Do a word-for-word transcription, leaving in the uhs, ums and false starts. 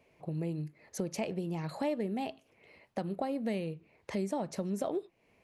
của mình rồi chạy về nhà khoe với mẹ. Tấm quay về thấy giỏ trống rỗng.